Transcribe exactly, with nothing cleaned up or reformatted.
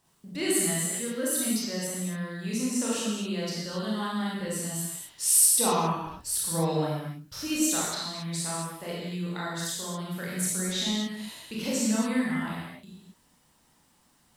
Business, if you're listening to this and you're using social media to build an online business, stop scrolling. Please stop telling yourself that you are scrolling for inspiration, because no, you're not.